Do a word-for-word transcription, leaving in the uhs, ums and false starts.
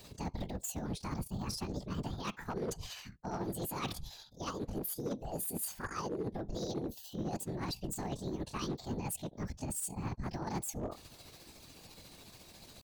der Produktion statt, dass der Hersteller nicht mehr hinterherkommt. Und sie sagt, ja, im Prinzip ist es vor allem ein Problem für zum Beispiel Säuglinge und Kleinkinder. Es gibt noch das äh, Pardon dazu.